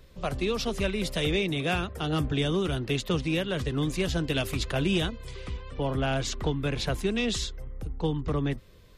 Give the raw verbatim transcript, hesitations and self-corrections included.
El Partido Socialista y B N G han ampliado durante estos días las denuncias ante la Fiscalía por las conversaciones comprometidas